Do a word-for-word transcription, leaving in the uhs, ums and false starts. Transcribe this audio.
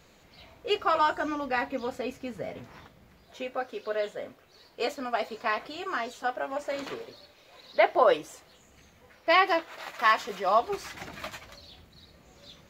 E coloca no lugar que vocês quiserem. Tipo aqui, por exemplo. Esse não vai ficar aqui, mas só pra vocês verem. Depois, pega a caixa de ovos.